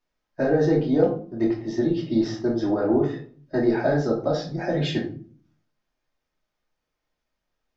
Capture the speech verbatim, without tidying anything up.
Arraz-agi, deg tezrigt-is tamezwarut, ad iḥaz aṭas n yiḥricen.